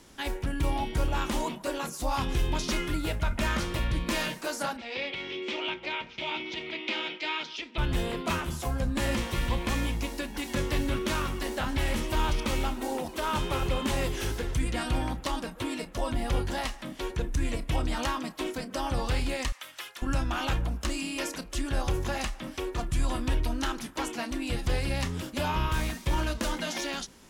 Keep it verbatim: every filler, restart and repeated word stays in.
Plus long que la route de la soie. Moi j'ai plié bagage depuis quelques années. Sur la quatre fois j'ai fait qu'un cas. J'suis vanné, barre sur le nez. Au premier qui te dit que t'es nul car t'es damné. Sache que l'amour t'a pardonné. Depuis bien longtemps, depuis les premiers regrets. Depuis les premières larmes étouffées dans l'oreiller. Tout le mal accompli, est-ce que tu le referais? Quand tu remues ton âme, tu passes la nuit éveillée. Yeah, il prend le temps de chercher.